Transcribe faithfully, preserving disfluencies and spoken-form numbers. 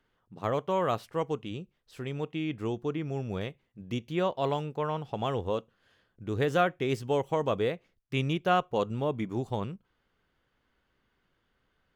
ভাৰতৰ ৰাষ্ট্ৰপতি শ্ৰীমতী দ্ৰৌপদী মুৰ্মুৱে দ্বিতীয় অলংকৰণ সমাৰোহত দুহেজাৰ তেইছ বৰ্ষৰ বাবে তিনিটা পদ্ম বিভূষণ